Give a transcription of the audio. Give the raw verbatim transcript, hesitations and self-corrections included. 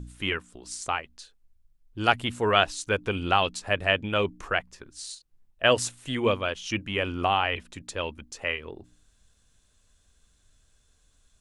fearful sight. Lucky for us that the louts had had no practice, else few of us should be alive to tell the tale.